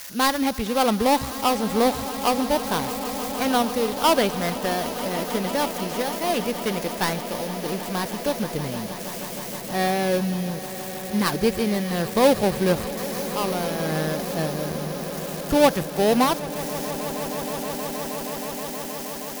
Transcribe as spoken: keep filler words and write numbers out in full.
Maar dan heb je zowel een blog als een vlog als een podcast. En dan kun je dus al deze mensen uh, kunnen zelf kiezen. Hé, hey, dit vind ik het fijnste om de informatie tot me te nemen. Um, nou, dit in een uh, vogelvlucht alle uh, soorten format.